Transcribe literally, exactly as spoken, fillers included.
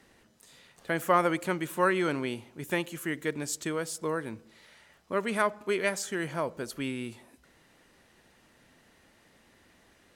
Heavenly Father, we come before you and we, we thank you for your goodness to us, Lord. And Lord, we help. We ask for your help as we